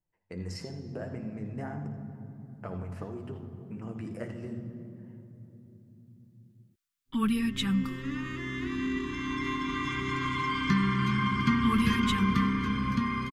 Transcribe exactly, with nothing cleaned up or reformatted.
النسيان بقى من من نعمه او من فوائده ان هو بيقلل. Audio Jungle. Audio Jungle.